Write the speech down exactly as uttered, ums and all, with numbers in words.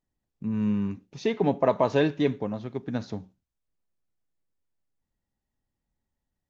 Mm, pues sí, como para pasar el tiempo, no sé qué opinas tú.